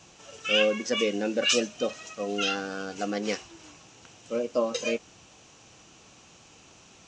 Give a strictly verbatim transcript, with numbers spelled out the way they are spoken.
So, ibig sabihin, number twelve to, itong uh, laman niya. So, ito,